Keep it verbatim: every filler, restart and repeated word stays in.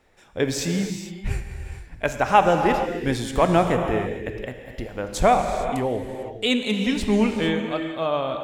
Og jeg vil sige, altså der har været lidt, men jeg synes godt nok, at, at, at, at det har været tørt i år. En, en lille smule, øh, og, og